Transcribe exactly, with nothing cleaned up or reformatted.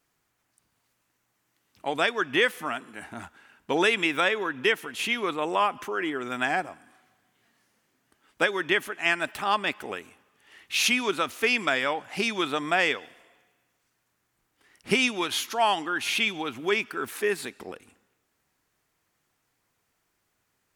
Oh, they were different. Believe me, they were different. She was a lot prettier than Adam. They were different anatomically. She was a female, he was a male. He was stronger, she was weaker physically.